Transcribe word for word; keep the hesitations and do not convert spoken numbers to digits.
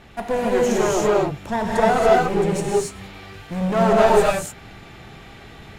happy, you're so pumped up, and you just, you know that's